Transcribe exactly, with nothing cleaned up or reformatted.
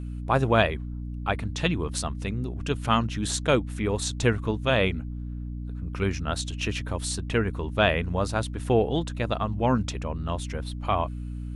By the way, I can tell you of something that would have found you scope for your satirical vein. The conclusion as to Chichikov's satirical vein was, as before, altogether unwarranted on Nostrov's part.